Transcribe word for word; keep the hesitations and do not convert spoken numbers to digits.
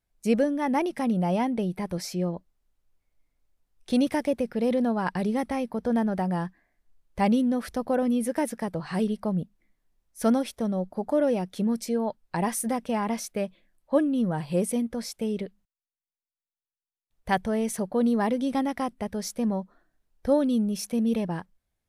自分が何かに悩んでいたとしよう。気にかけてくれるのはありがたいことなのだが、他人の懐にずかずかと入り込み、その人の心や気持ちを荒らすだけ荒らして本人は平然としている。たとえそこに悪気がなかったとしても、当人にしてみれば